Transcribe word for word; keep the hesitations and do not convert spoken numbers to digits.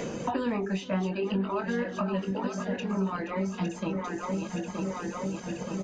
Popular in Christianity in order of the voice of murders and safety.